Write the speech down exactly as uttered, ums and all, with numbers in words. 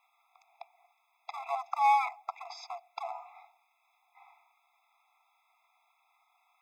Дорогая красота.